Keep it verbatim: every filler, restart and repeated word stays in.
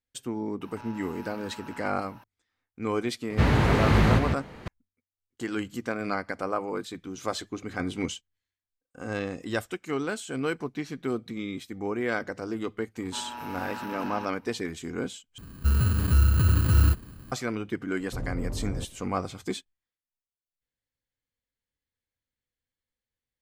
του, του παιχνιδιού. Ήταν σχετικά νωρίς και πολλά πράγματα και η λογική ήταν να καταλάβω έτσι τους βασικούς μηχανισμούς. Ε, γι' αυτό κιόλας, ενώ υποτίθεται ότι στην πορεία καταλήγει ο παίκτης να έχει μια ομάδα με τέσσερις ήρωες, άσχετα με το τι επιλογές θα κάνει για τη σύνθεση της ομάδας αυτής,